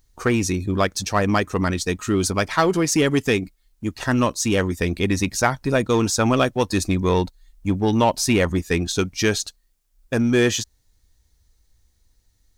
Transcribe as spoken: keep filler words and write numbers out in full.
crazy who like to try and micromanage their crews of like, how do I see everything? You cannot see everything. It is exactly like going somewhere like Walt Disney World. You will not see everything. So just immerse